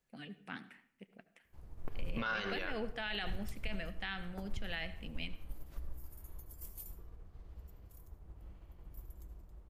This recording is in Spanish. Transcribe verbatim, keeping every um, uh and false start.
con el punk, te cuento. Eh, Man, después ya. me gustaba la música y me gustaba mucho la vestimenta.